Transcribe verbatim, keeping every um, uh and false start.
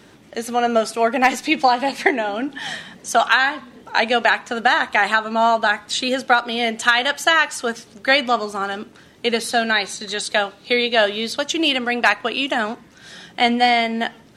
is one of the most organized people I've ever known. So I I go back to the back. I have them all back. She has brought me in tied up sacks with grade levels on them. It is so nice to just go, here you go, use what you need and bring back what you don't. And then